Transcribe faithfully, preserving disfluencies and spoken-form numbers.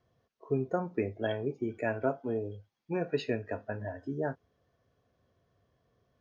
คุณต้องเปลี่ยนแปลงวิธีการรับมือเมื่อเผชิญกับปัญหาที่ยาก